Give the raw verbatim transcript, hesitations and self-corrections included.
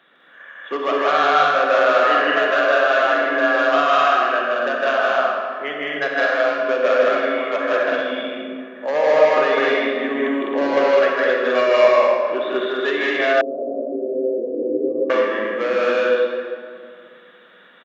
سبحانك لا علم لنا إلا ما علمتنا إنك أنت العليم الحكيم. All praise you, Almighty Allah, who sustains